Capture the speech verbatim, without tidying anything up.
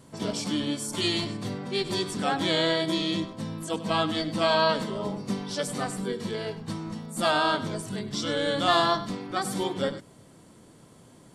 Ze śliskich piwnic kamieni, co pamiętają szesnasty wiek, zamiast Węgrzyna na słupek